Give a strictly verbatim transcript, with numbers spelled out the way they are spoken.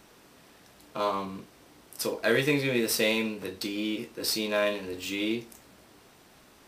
Um, so everything's going to be the same, the D, the C nine, and the G.